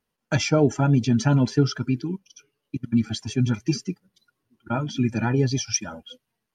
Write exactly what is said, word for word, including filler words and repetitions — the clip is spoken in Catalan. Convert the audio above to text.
Això ho fa mitjançant els seus capítols i manifestacions artístiques, culturals, literàries i socials.